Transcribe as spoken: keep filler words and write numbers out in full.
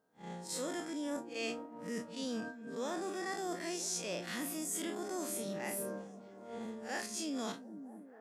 消毒によって物品、ドアノブなどを介して感染することを防ぎます。ワクチンの